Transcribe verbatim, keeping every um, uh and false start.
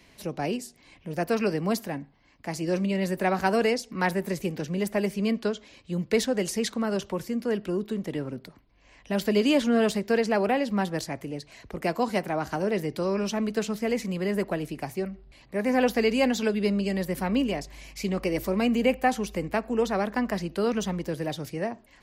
nuestro país. Los datos lo demuestran. Casi dos millones de trabajadores, más de trescientos mil establecimientos y un peso del seis coma dos por ciento del Producto Interior Bruto. La hostelería es uno de los sectores laborales más versátiles, porque acoge a trabajadores de todos los ámbitos sociales y niveles de cualificación. Gracias a la hostelería no solo viven millones de familias, sino que de forma indirecta sus tentáculos abarcan casi todos los ámbitos de la sociedad.